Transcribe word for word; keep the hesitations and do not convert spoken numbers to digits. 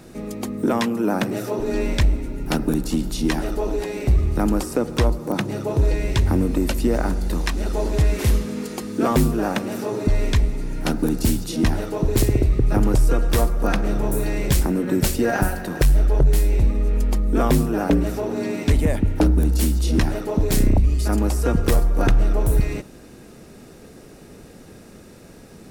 Long life, Agbejijia. I'm a sub proper, I know they fear at all. Long life, Agbejijia. I'm a sub proper, I know they fear at all. Long life, Agbejijia. I'm a sub proper.